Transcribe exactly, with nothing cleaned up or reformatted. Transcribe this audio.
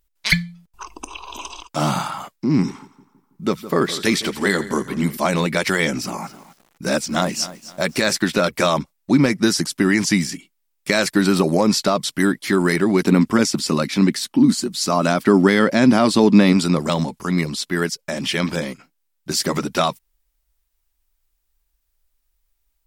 Ah, mmm. The first taste of rare bourbon you finally got your hands on. That's nice. At Caskers dot com, we make this experience easy. Caskers is a one-stop spirit curator with an impressive selection of exclusive, sought-after, rare, and household names in the realm of premium spirits and champagne. Discover the top